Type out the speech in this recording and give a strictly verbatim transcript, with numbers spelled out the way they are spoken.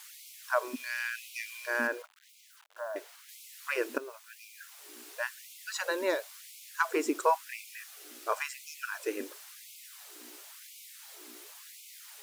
ทำงานงานเปลี่ยนตลอดเลยนะเพราะฉะนั้นเนี่ยถ้าฟิสิกอลเปลี่ยนเนี่ยเอาฟิสิกอลมันอาจจะเห็น